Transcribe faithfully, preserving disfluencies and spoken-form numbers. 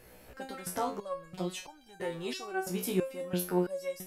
который стал главным толчком для дальнейшего развития ее фермерского хозяйства.